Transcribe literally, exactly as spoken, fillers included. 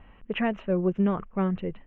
The transfer was not granted.